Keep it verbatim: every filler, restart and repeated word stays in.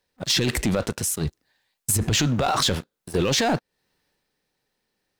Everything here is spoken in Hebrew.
של כתיבת התסריט. זה פשוט בא, עכשיו, זה לא שאת